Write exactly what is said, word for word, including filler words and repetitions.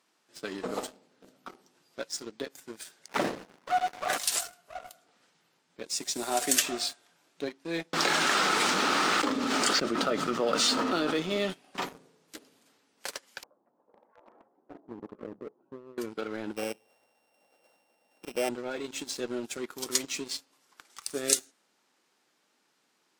So you've got that sort of depth of about six and a half inches deep there. So we take the vise over here. We've got around about under eight inches, seven and three quarter inches there.